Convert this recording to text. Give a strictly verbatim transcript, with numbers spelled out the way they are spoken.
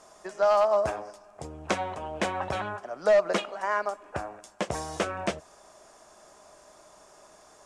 is ours, and a lovely climate.